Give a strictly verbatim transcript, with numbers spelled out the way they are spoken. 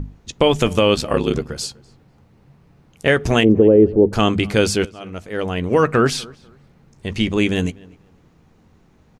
Both of those are ludicrous. Airplane delays will come because there's not enough airline workers and people even in the